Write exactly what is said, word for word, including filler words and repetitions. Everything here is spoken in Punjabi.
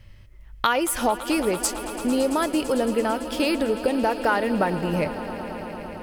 ਆਈਸ ਹਾਕੀ ਵਿੱਚ ਨਿਯਮਾਂ ਦੀ ਉਲੰਘਣਾ ਖੇਡ ਰੁਕਣ ਦਾ ਕਾਰਨ ਬਣਦੀ ਹੈ।